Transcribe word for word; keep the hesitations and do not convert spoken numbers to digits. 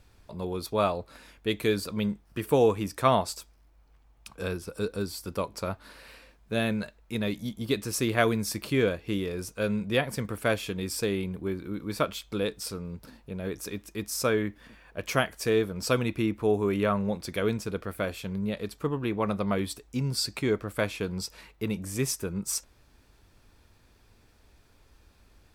partner as well, because I mean, before he's cast as as the Doctor, then you know you, you get to see how insecure he is, and the acting profession is seen with with such glitz, and you know it's it's it's so attractive, and so many people who are young want to go into the profession, and yet it's probably one of the most insecure professions in existence.